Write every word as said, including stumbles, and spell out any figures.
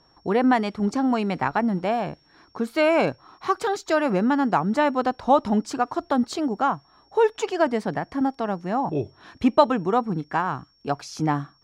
오랜만에 동창 모임에 나갔는데 글쎄 학창시절에 웬만한 남자애보다 더 덩치가 컸던 친구가 홀쭉이가 돼서 나타났더라고요. 오. 비법을 물어보니까 역시나